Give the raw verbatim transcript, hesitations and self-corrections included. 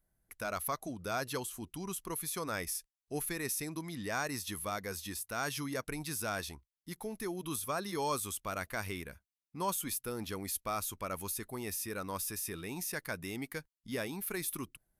que dará faculdade aos futuros profissionais, oferecendo milhares de vagas de estágio e aprendizagem, e conteúdos valiosos para a carreira. Nosso stand é um espaço para você conhecer a nossa excelência acadêmica e a infraestrutura